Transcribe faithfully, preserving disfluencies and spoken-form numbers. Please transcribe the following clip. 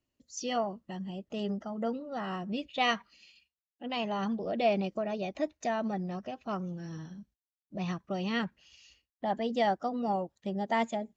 Option, bạn hãy tìm câu đúng và viết ra. Cái này là hôm bữa đề này cô đã giải thích cho mình ở cái phần bài học rồi ha. Rồi bây giờ câu một thì người ta sẽ